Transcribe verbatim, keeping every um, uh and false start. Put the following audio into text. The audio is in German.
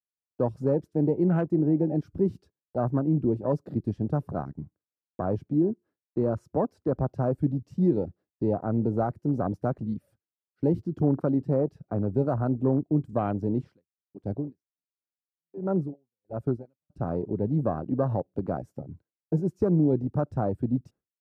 Doch selbst wenn der Inhalt den Regeln entspricht, darf man ihn durchaus kritisch hinterfragen. Beispiel: der Spot der Partei für die Tiere, der an besagtem Samstag lief. Schlechte Tonqualität, eine wirre Handlung und wahnsinnig schlechte Protagonisten. Will man so Wähler für seine Partei oder die Wahl überhaupt begeistern? Es ist ja nur die Partei für die Tiere.